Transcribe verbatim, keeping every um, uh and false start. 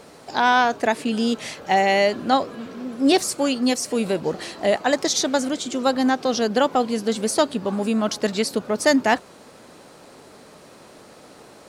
a trafili no, nie w swój, nie w swój wybór. Ale też trzeba zwrócić uwagę na to, że dropout jest dość wysoki, bo mówimy o czterdziestu procentach.